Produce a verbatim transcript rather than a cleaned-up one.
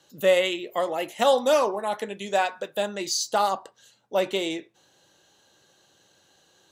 they are like, hell no, we're not going to do that. But then they stop like a